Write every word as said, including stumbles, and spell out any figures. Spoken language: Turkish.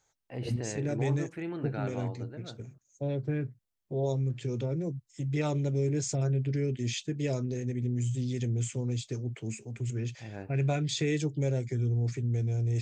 E O işte mesela Morgan beni Freeman'dı çok galiba o merak da değil mi? etmişti. Evet, evet. O anlatıyordu. Hani o bir anda böyle sahne duruyordu işte. Bir anda ne bileyim yüzde yirmi sonra işte otuz, otuz beş. Evet. Hani ben şeye çok merak ediyordum o filmini. Hani